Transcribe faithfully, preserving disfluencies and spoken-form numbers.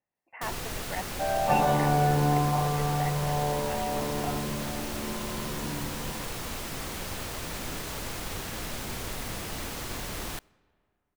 passive-aggressive behavior,